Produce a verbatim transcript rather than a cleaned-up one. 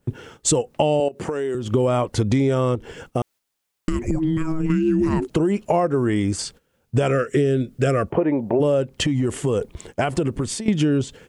So all prayers go out to Dion. Uh, ordinarily, you have three arteries that are in that are putting blood to your foot. After the procedures,